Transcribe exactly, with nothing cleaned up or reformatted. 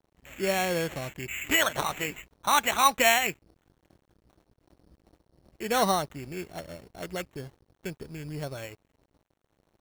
Yeah, it is honky. Really honky. Honky honky. You know, honky, me, I, I, I'd like to think that me and you have a